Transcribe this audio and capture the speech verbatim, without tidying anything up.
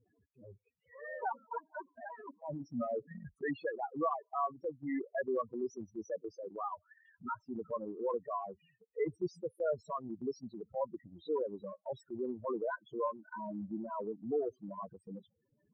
Thanks, Mo. Appreciate that. Right, um, thank you everyone for listening to this episode. Wow, Matthew McConaughey, what a guy. If this is the first time you've listened to the pod because you saw there was an Oscar-winning Hollywood actor on and you now want more from the high performance